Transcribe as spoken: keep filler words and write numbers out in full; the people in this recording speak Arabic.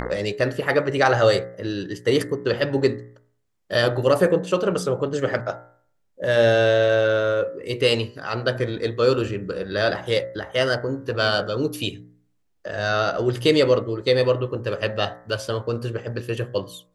يعني كان في حاجات بتيجي على هوايا. ال- التاريخ كنت بحبه جدا. آه، الجغرافيا كنت شاطر بس ما كنتش بحبها. آه، ايه تاني عندك؟ ال- البيولوجي، الب- اللي هي الاحياء الاحياء انا كنت ب- بموت فيها. آه، والكيمياء برضو الكيمياء برضو كنت بحبها، بس ما كنتش بحب الفيزياء خالص.